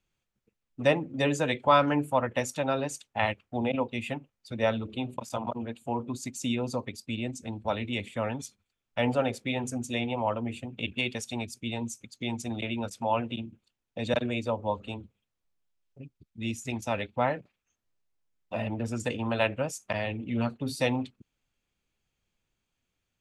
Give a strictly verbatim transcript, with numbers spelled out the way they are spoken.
Then there is a requirement for a test analyst at Pune location. So they are looking for someone with four to six years of experience in quality assurance, hands-on experience in Selenium automation, A P I testing experience, experience in leading a small team, agile ways of working. These things are required. And this is the email address, and you have to send